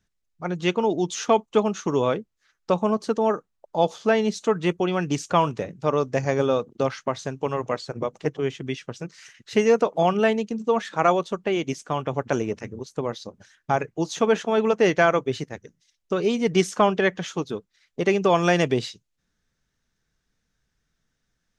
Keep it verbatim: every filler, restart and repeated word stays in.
মানে যে কোনো উৎসব যখন শুরু হয় তখন হচ্ছে তোমার অফলাইন স্টোর যে পরিমাণ ডিসকাউন্ট দেয়, ধরো দেখা গেল দশ পার্সেন্ট, পনেরো পার্সেন্ট, বা ক্ষেত্রে বেশি বিশ পার্সেন্ট, সেই জায়গায় তো অনলাইনে কিন্তু তোমার সারা বছরটাই এই ডিসকাউন্ট অফারটা লেগে থাকে, বুঝতে পারছো? আর উৎসবের সময়গুলোতে এটা আরো বেশি থাকে। তো এই যে ডিসকাউন্টের একটা সুযোগ, এটা কিন্তু অনলাইনে বেশি।